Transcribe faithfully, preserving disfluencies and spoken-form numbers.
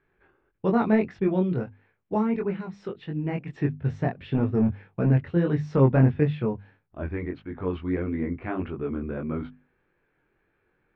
Well, that makes me wonder, why do we have such a negative perception of them when they're clearly so beneficial? I think it's because we only encounter them in their most